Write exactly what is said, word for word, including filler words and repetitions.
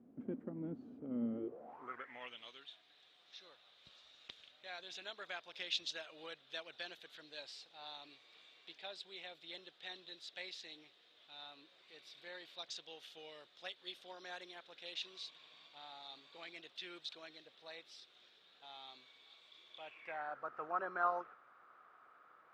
Fit from this uh, a little bit more than others? Sure. Yeah, there's a number of applications that would that would benefit from this. Um, because we have the independent spacing, um, it's very flexible for plate reformatting applications, um, going into tubes, going into plates. Um, but uh, but the one M L